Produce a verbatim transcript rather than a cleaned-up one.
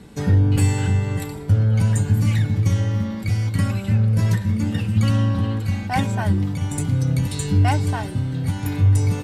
Pesan. Pesan.